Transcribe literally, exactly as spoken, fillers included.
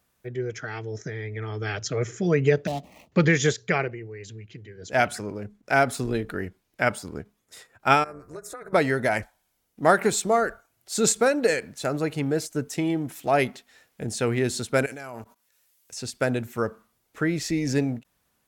I do the travel thing and all that. So I fully get that, but there's just got to be ways we can do this better. Absolutely. Absolutely agree. Absolutely. Um, let's talk about your guy, Marcus Smart, suspended. Sounds like he missed the team flight. And so he is suspended now, suspended for a preseason